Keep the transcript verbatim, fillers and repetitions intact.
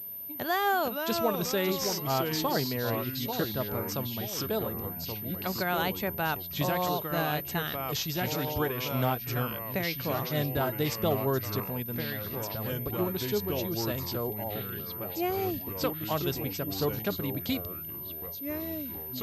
Hello. Hello. Just wanted to say, wanted to uh, say sorry, Mary, sorry, if you sorry, tripped Mary, up on some of my spilling. Oh, girl, I trip up she's all actually, the time. She's actually British, not German. Very cool. And uh, they spell words differently than the American spelling, but you understood what she was saying, so all is well. Yay. So, on to this week's episode of The Company We Keep. Yay.